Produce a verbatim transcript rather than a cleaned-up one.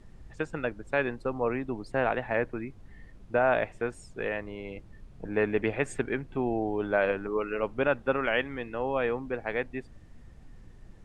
إحساس إنك بتساعد إنسان مريض وبتسهل عليه حياته دي، ده إحساس يعني اللي اللي بيحس بقيمته، اللي اللي ربنا اداله العلم إن هو يقوم بالحاجات دي